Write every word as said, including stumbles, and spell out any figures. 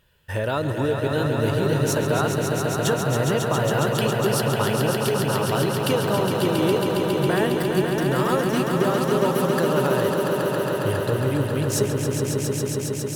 हैरान हुए बिना नहीं रह सका जब मैंने पाया कि इस माइनर के नाबालिग के अकाउंट के लिए बैंक इतना अधिक ब्याज दर ऑफर कर रहा है। यह तो मेरी उम्मीद से